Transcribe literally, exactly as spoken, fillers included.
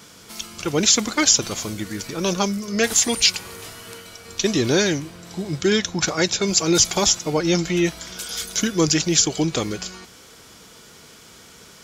Der war nicht so begeistert davon gewesen. Die anderen haben mehr geflutscht. Kennt ihr, ne? Guten Bild, gute Items, alles passt, aber irgendwie fühlt man sich nicht so rund damit.